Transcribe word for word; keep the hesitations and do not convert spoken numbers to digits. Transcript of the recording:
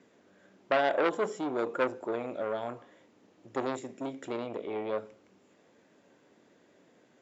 But I also see workers going around diligently cleaning the area.